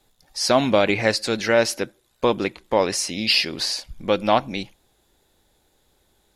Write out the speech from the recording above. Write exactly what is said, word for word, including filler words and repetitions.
Somebody has to address the public policy issues, but not me.